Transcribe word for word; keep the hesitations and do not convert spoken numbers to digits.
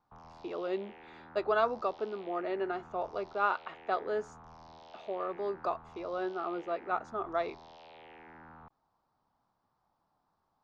feeling. Like when I woke up in the morning and I thought like that, I felt this horrible gut feeling. I was like, that's not right.